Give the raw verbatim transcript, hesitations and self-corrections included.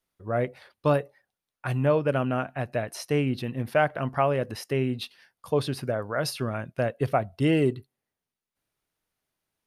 right? But I know that I'm not at that stage, and in fact, I'm probably at the stage closer to that restaurant that if I did